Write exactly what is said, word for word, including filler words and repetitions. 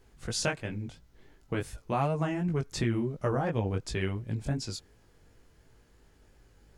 for second, with La La Land with two, Arrival with two, and Fences.